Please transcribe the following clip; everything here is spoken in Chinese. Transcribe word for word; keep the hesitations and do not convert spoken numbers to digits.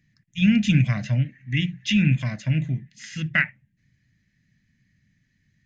因进化虫为进化虫科齿板。